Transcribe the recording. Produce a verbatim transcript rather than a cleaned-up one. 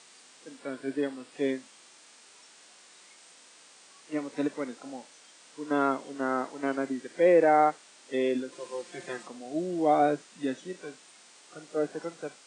Entonces digamos que digamos que le pones como una, una, una nariz de pera, eh, los ojos que sean como uvas y así. Entonces con todo este concepto